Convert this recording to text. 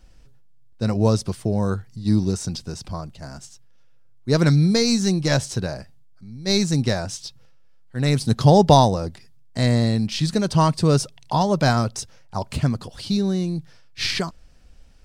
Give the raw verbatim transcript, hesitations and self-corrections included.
than it was before you listened to this podcast. We have an amazing guest today. Amazing guest. Her name's Nicole Bollig, and she's going to talk to us all about alchemical healing, sh-